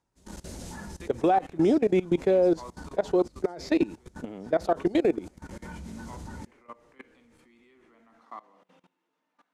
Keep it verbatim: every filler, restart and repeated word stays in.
the black community because that's what I see. Mm-hmm. That's our community.